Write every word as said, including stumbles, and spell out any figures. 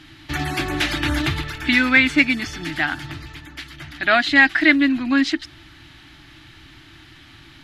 비오에이 세계뉴스입니다. 러시아 크렘린궁은 십